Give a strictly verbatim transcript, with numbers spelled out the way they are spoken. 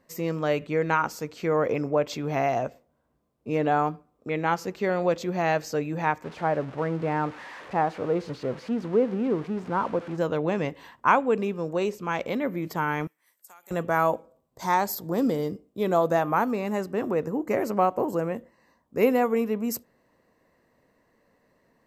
seem like you're not secure in what you have. You know, you're not secure in what you have. So you have to try to bring down past relationships. He's with you. He's not with these other women. I wouldn't even waste my interview time talking about past women, you know, that my man has been with. Who cares about those women? They never need to be.